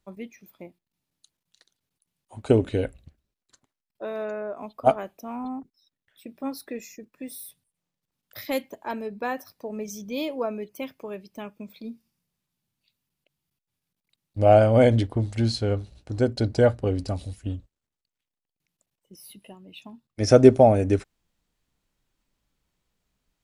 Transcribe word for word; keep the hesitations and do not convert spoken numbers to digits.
En V, tu le ferais. Ok, ok. Euh, encore, Ah, attends. Tu penses que je suis plus prête à me battre pour mes idées ou à me taire pour éviter un conflit? bah ouais, du coup, plus euh, peut-être te taire pour éviter un conflit. C'est super méchant. Mais ça dépend, il y a des